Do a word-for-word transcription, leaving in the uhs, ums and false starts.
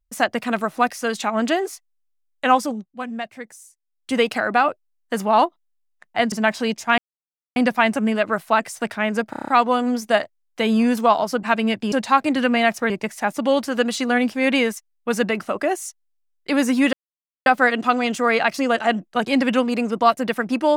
set that kind of reflects those challenges? And also, what metrics do they care about as well? And actually trying to find something that reflects the kinds of problems that they use while also having it be. So talking to domain experts accessible to the machine learning community is was a big focus. It was a huge effort, and Peng Wei and Shori actually like had like individual meetings with lots of different people